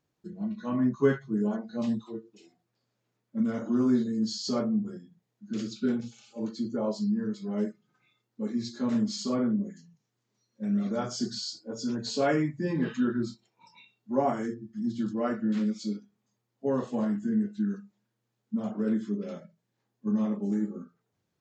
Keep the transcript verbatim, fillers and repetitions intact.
I'm coming quickly, I'm coming quickly. And that really means suddenly, because it's been over two thousand years, right? But he's coming suddenly. And uh, that's ex- that's an exciting thing if you're his bride, he's your bridegroom, and it's a horrifying thing if you're not ready for that or not a believer.